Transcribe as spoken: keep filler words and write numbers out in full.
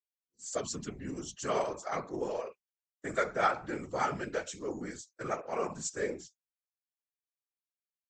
substance abuse, drugs, alcohol, things like that, the environment that you were with, and like all of these things.